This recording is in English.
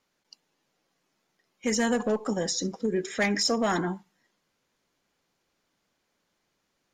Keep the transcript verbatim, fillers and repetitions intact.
His other vocalists included Frank Silvano.